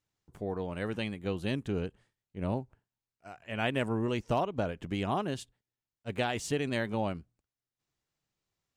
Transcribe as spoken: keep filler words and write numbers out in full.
portal and everything that goes into it, you know, uh, and I never really thought about it, to be honest. A guy sitting there going,